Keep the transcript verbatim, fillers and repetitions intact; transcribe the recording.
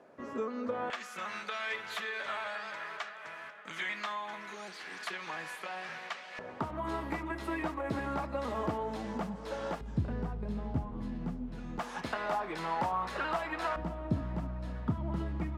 Să-mi dai ce ai, vino în gos, ce mai stai. I'ma give it to you, baby, like a home, like no one, like no one, like no one. I wanna give